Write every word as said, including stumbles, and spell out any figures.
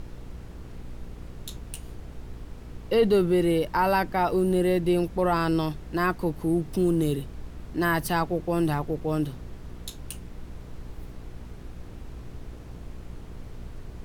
Edobere alaka unere dị mkpụrụ anọ n'akụkụ ukwu unere na-acha akwụkwọ ndụ akwụkwọ ndụ.